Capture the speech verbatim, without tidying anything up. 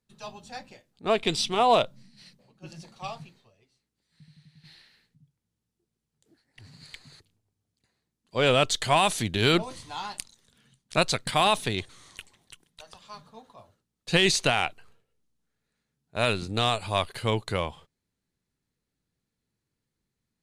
Double check it. No, I can smell it. Because it's a coffee place. Oh, yeah, that's coffee, dude. No, it's not. That's a coffee. That's a hot cocoa. Taste that. That is not hot cocoa.